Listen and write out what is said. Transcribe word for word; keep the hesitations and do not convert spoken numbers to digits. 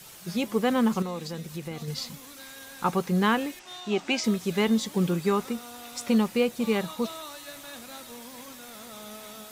γη που δεν αναγνώριζαν την κυβέρνηση. Από την άλλη, η επίσημη κυβέρνηση Κουντουριώτη, στην οποία κυριαρχούσε